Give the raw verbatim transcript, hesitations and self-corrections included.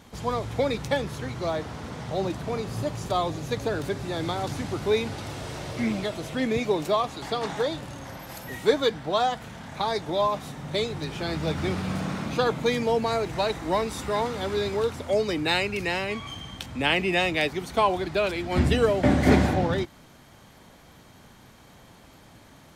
This one out twenty ten Street Glide, only twenty-six thousand six hundred fifty-nine miles, super clean. Got the Screaming Eagle exhaust, it sounds great. Vivid black, high gloss paint that shines like new. Sharp, clean, low mileage bike, runs strong, everything works. Only ninety-nine ninety-nine, guys. Give us a call, we'll get it done. eight one zero, six four eight